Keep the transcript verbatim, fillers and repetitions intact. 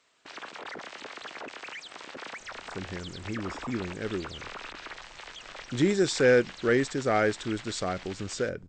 from him, and he was healing everyone. Jesus said, raised his eyes to his disciples and said,